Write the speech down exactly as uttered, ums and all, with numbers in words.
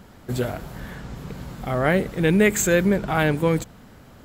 Good job. All right, in the next segment, I am going to